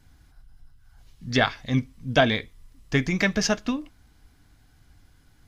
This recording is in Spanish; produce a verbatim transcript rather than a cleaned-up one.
Ya, en- dale. ¿Te tinca empezar tú?